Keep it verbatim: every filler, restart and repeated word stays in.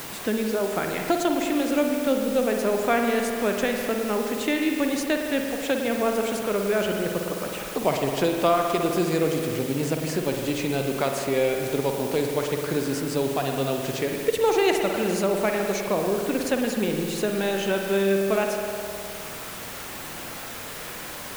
do nich zaufanie. To, co musimy zrobić, to odbudować zaufanie społeczeństwa do nauczycieli, bo niestety poprzednia władza wszystko robiła, żeby je podkopać. No właśnie, czy takie decyzje rodziców, żeby nie zapisywać dzieci na edukację zdrowotną, to jest właśnie kryzys zaufania do nauczycieli? Być może jest to kryzys zaufania do szkoły, który chcemy zmienić. Chcemy, żeby Polacy